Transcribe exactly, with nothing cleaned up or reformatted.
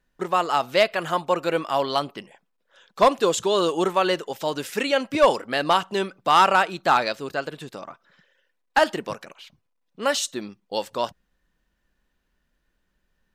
Úrval af vegan hamborgurum á landinu. Komdu og skoðuðu úrvalið og fáðu frían bjór með matnum bara í dag ef þú ert eldri en tuttugu ára. Eldri borgarar. Næstum of gott.